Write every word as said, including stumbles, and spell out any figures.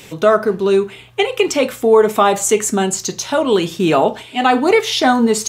darker blue, and it can take four to five, six months to totally heal. And I would have shown this